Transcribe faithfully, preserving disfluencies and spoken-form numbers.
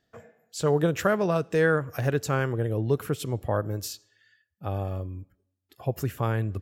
So we're going to travel out there ahead of time. We're going to go look for some apartments. Um, hopefully find the